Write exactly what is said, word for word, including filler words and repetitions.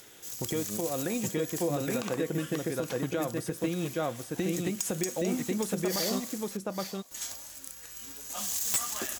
Porque, uhum. tipo, além de ter tipo, além de ter também tem a questão de ah, você tem, já, você tem, tem que saber onde, tem que saber onde que você está baixando.